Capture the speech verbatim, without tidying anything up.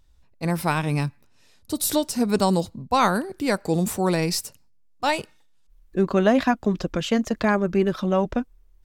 en ervaringen. Tot slot hebben we dan nog Bar, die haar column voorleest. Bye! Een collega komt de patiëntenkamer binnengelopen